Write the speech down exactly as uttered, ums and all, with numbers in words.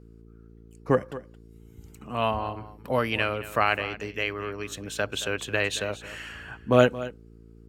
Correct. Correct. Um, or you know, Friday, the day we're releasing this episode today. So, but